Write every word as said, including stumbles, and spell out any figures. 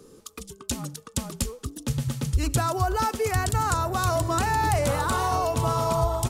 ìgbà wo ló bí ẹ náà wá o mọ̀ ẹ́ a ò mọ̀ o.